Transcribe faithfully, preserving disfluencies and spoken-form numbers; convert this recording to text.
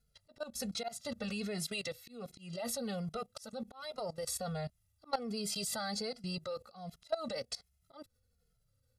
The Pope suggested believers read a few of the lesser-known books of the Bible this summer. Among these he cited the Book of Tobit. On